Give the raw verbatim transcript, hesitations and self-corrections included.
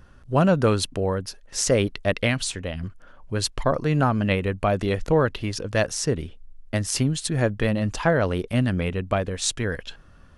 One of those boards, Sate at Amsterdam, was partly nominated by the authorities of that city, and seems to have been entirely animated by their spirit.